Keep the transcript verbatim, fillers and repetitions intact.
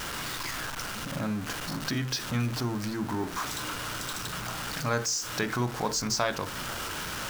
and put it into view group. Let's take a look what's inside of